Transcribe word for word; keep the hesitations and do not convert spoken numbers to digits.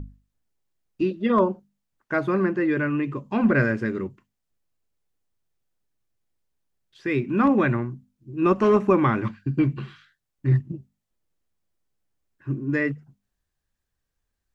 Y yo, casualmente, yo era el único hombre de ese grupo. Sí, no, bueno, no todo fue malo. De,